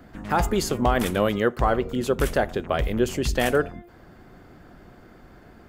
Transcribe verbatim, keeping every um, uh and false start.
Have peace of mind in knowing your private keys are protected by industry standard